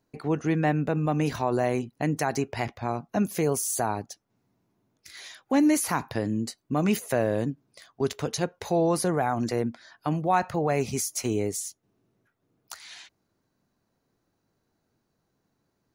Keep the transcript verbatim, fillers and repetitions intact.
would remember Mummy Holly and Daddy Pepper and feel sad. When this happened, Mummy Fern would put her paws around him and wipe away his tears.